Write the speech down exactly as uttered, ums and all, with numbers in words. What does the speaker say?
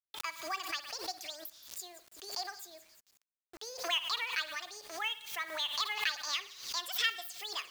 of one of my big, big dreams to be able to be wherever I want to be, work from wherever I am, and just have this freedom.